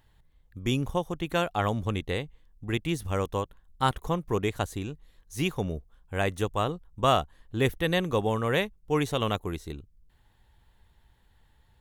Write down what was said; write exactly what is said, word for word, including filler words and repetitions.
বিংশ শতিকাৰ আৰম্ভণিতে ব্ৰিটিছ ভাৰতত আঠখন প্ৰদেশ আছিল যিসমূহ ৰাজ্যপাল বা লেফটেনেণ্ট গভৰ্ণৰে পৰিচালনা কৰিছিল।